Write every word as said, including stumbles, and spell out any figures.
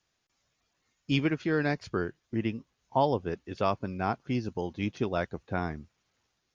Even if you're an expert, reading all of it is often not feasible due to lack of time.